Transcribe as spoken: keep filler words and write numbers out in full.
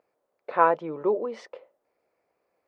kardiologisk